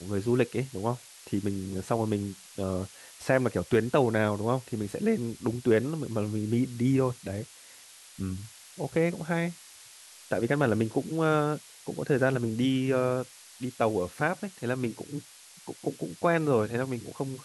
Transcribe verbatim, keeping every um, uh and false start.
người du lịch ấy đúng không, thì mình xong rồi mình ờ, xem là kiểu tuyến tàu nào đúng không, thì mình sẽ lên đúng tuyến mà mà mình, mình đi thôi đấy. Ừ. Ok cũng hay, tại vì căn bản là mình cũng ờ, cũng có thời gian là mình đi ờ, đi tàu ở Pháp ấy, thế là mình cũng cũng cũng cũng quen rồi, thế là mình cũng không